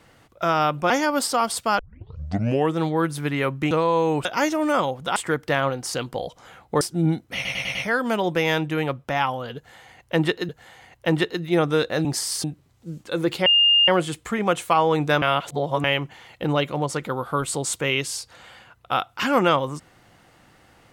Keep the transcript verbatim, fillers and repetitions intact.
Uh, but I have a soft spot. The More Than Words video being so, I don't know, stripped down and simple. Or hair metal band doing a ballad, and and you know the and the camera's just pretty much following them the whole time in like almost like a rehearsal space. Uh, I don't know.